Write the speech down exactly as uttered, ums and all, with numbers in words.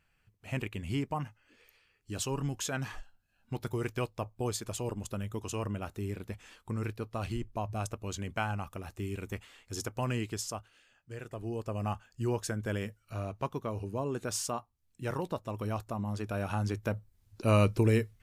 Henrikin hiipan ja sormuksen, mutta kun yritti ottaa pois sitä sormusta, niin koko sormi lähti irti. Kun yritti ottaa hiippaa päästä pois, niin päänahka lähti irti. Ja sitten paniikissa verta vuotavana juoksenteli äh, pakkokauhun vallitessa, ja rotat alkoi jahtaamaan sitä, ja hän sitten äh, tuli